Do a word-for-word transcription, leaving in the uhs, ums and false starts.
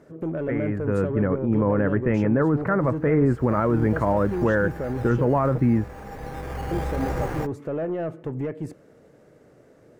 phase of, you know, emo and everything. And there was kind of a phase when I was in college where there's a lot of these